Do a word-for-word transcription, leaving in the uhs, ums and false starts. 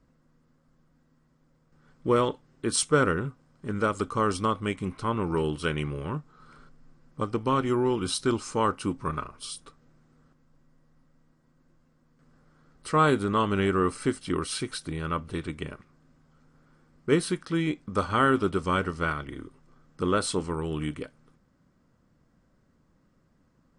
Well, it's better in that the car is not making tonneau rolls anymore, but the body roll is still far too pronounced. Try a denominator of fifty or sixty and update again. Basically, the higher the divider value, the less of a roll you get.